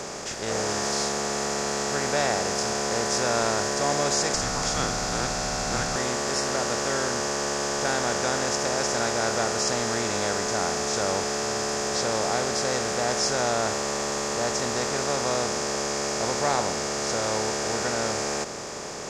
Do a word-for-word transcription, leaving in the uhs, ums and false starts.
is pretty bad. It's it's uh it's almost sixty percent. I mean, this is about the third time I've done this test, and I got about the same reading every time. So so I would say that that's uh that's indicative of a of a problem. So we're gonna